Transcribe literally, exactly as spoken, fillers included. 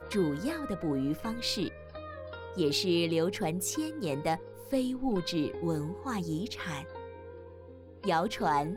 主要的捕鱼方式，也是流传千年的非物质文化遗产。谣传